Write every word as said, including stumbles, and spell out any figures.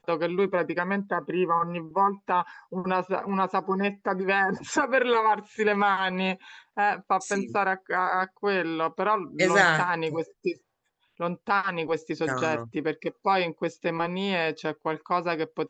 che lui praticamente apriva ogni volta una, una saponetta diversa per lavarsi le mani, eh, fa sì. pensare a, a quello, però esatto. lontani questi, lontani questi soggetti, no. perché poi in queste manie c'è qualcosa che potrebbe